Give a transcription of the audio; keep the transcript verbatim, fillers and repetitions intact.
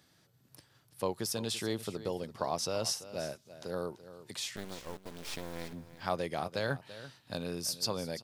focus industry for the building process, that they're extremely open to sharing how they got there, and it is something that